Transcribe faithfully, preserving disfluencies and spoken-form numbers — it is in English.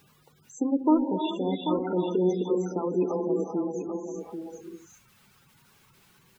Singapore has shared our continued with Saudi authorities.